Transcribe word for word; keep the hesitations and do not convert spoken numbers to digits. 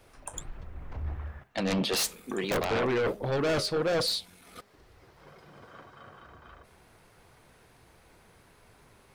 And then just reload. There we go. Hold us, hold us.